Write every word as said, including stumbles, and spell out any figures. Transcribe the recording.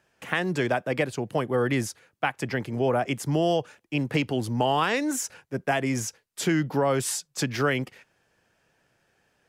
can do that, they get it to a point where it is back to drinking water. It's more in people's minds that that is too gross to drink.